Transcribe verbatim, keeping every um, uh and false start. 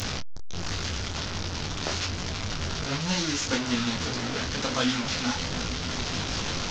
У меня есть отдельная просьба, это Полинкина.